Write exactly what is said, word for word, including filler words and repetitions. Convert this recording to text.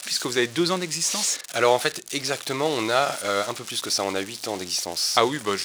puisque vous avez deux ans d'existence? Alors en fait, exactement, on a euh, un peu plus que ça, on a huit ans d'existence. Ah oui, bah, je